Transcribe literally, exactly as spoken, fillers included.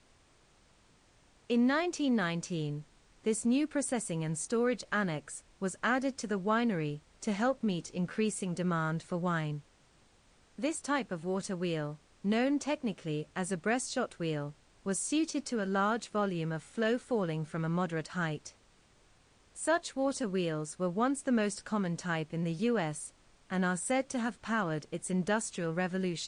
In nineteen nineteen, this new processing and storage annex was added to the winery to help meet increasing demand for wine. This type of water wheel, known technically as a breastshot wheel, was suited to a large volume of flow falling from a moderate height. Such water wheels were once the most common type in the U S and are said to have powered its industrial revolution.